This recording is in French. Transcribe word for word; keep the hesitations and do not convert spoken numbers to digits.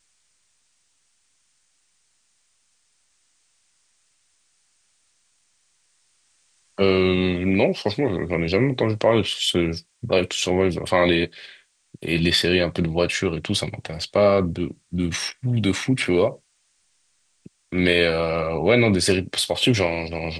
Euh, non, franchement, j'en ai jamais entendu parler. Ce, Drive to Survive, enfin, les, et les séries un peu de voitures et tout, ça m'intéresse pas de, de fou, de fou, tu vois. Mais, euh, ouais, non, des séries sportives, j'en, j'en,